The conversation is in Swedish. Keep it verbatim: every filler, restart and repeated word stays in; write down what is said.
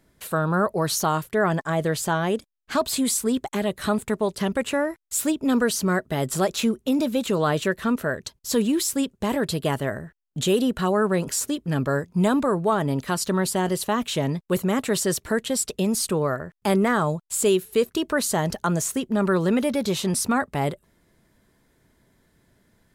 Firmer or softer on either side? Helps you sleep at a comfortable temperature? Sleep Number Smart Beds let you individualize your comfort, so you sleep better together. J D Power ranks Sleep Number number one in customer satisfaction with mattresses purchased in-store. And now, save fifty percent on the Sleep Number Limited Edition Smart Bed